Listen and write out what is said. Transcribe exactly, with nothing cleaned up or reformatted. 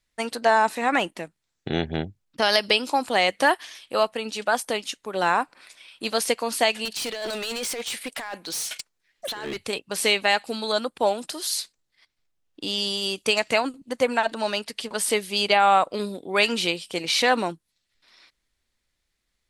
dentro da ferramenta. Uhum. Então, ela é bem completa. Eu aprendi bastante por lá. E você consegue ir tirando mini certificados, sabe? Sei. Tem- você vai acumulando pontos. E tem até um determinado momento que você vira um ranger, que eles chamam.